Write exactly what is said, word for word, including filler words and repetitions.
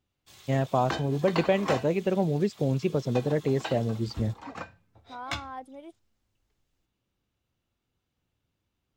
या पास movie, but depend करता है कि तेरे को मूवीज कौन सी पसंद है, तेरा टेस्ट क्या है मूवीज में। हाँ आज मेरी